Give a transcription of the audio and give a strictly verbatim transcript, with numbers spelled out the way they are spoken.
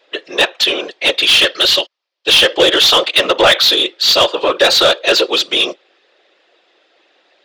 Neptune anti-ship missile. The ship later sunk in the Black Sea, south of Odessa, as it was being